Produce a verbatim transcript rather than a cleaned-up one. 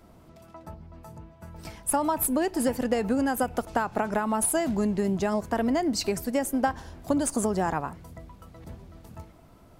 Саламатсызбы, түз эфирде бүгін азаттықта программасы күндүн жаңылыктары менен Бишкек студиясында Кундуз Кызылжарова.